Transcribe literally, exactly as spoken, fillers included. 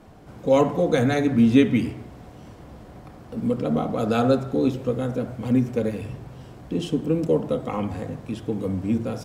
court को कहना है कि बीजेपी, मतलब आप अदालत को इस प्रकार से अपमानित करें, तो ये सुप्रीम कोर्ट का काम है कि इसको गंभीरता से